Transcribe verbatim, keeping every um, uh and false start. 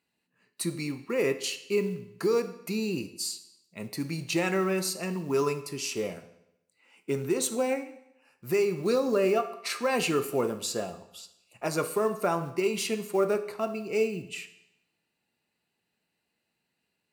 To be rich in good deeds, and to be generous and willing to share. In this way, they will lay up treasure for themselves as a firm foundation for the coming age.